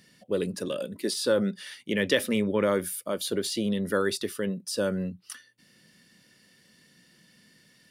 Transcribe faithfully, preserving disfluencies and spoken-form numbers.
willing to learn. Because, um, you know, definitely what I've I've sort of seen in various different um,